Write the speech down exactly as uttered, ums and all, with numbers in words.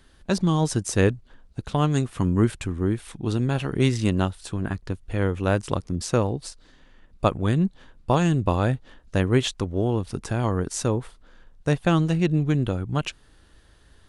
As Miles had said, the climbing from roof to roof was a matter easy enough to an active pair of lads like themselves, but when, by and by, they reached the wall of the tower itself, they found the hidden window much